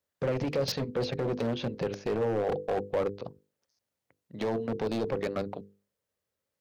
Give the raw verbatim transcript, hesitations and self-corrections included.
Prácticas siempre creo que tenemos en tercero o, o cuarto. Yo aún no he podido porque no he,